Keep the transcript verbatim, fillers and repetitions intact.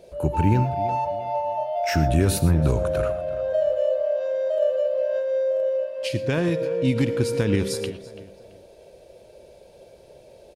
Куприн – чудесный доктор. Читает Игорь Костолевский.